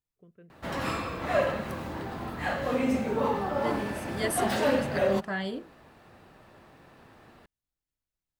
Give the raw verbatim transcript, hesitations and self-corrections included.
contando. Delícia. E assim, você vai contar aí?